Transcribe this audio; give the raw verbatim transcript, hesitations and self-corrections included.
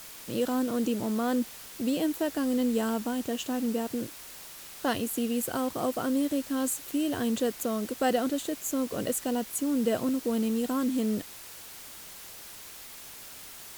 im Iran und im Oman wie im vergangenen Jahr weiter steigen werden. Raisi wies auch auf Amerikas Fehleinschätzung bei der Unterstützung und Eskalation der Unruhen im Iran hin.